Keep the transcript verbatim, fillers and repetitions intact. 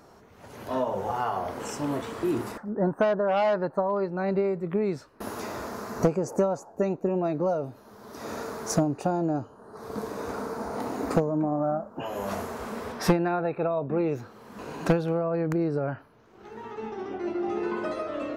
Oh wow, so much heat. Inside their hive, it's always ninety-eight degrees. They can still stink through my glove. So I'm trying to pull them all out. Oh. See, now they could all breathe. There's where all your bees are.